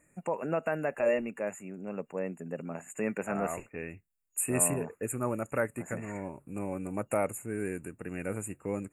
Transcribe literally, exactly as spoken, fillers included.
un poco, no tan académica, si uno lo puede entender más. Estoy empezando ah, así. Okay. Sí, no, sí, es una buena práctica no, no, no matarse de, de primeras así con,